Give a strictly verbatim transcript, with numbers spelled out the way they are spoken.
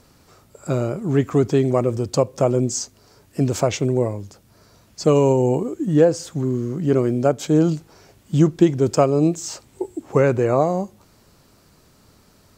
uh, recruiting one of the top talents in the fashion world. So yes, we, you know, in that field, you pick the talents where they are,